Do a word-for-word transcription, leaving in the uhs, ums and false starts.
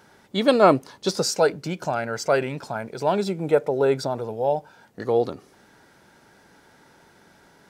Even um, just a slight decline or a slight incline, as long as you can get the legs onto the wall, you're golden.